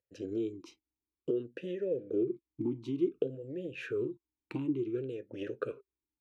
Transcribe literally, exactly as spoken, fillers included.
nyingi. Omupiira ogu gugiri omu maisho kandi eriyo negwirukaho.